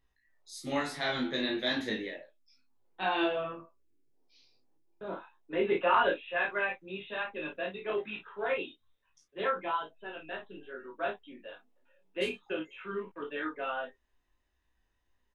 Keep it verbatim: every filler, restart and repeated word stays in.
S'mores haven't been invented yet. Oh. Uh, may the God of Shadrach, Meshach, and Abednego be praised. Their God sent a messenger to rescue them. They stood true for their God.